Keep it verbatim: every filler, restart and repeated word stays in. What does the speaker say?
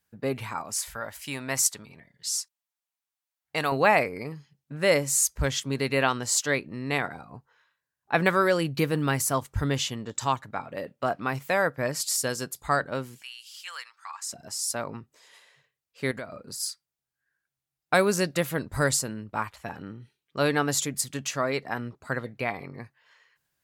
the big house for a few misdemeanors. In a way, this pushed me to get on the straight and narrow. I've never really given myself permission to talk about it, but my therapist says it's part of the healing process, so here goes. I was a different person back then, living on the streets of Detroit and part of a gang.